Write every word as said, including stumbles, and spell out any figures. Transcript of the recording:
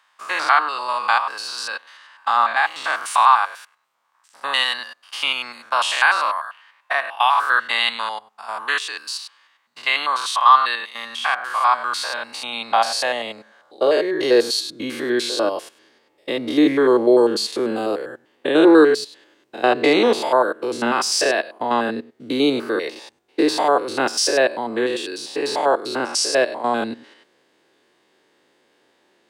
things I really love about this is that um, back in chapter five, when King Belshazzar had offered Daniel uh, riches, Daniel responded in chapter five, verse seventeen by saying, "Let your gifts be for yourself, and give your rewards to another." In other words, uh, Daniel's heart was not set on being great. His heart was not set on riches. His heart was not set on